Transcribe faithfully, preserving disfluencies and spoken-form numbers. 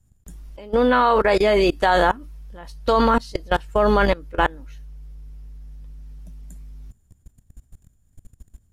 En una obra ya editada, las tomas se transforman en planos.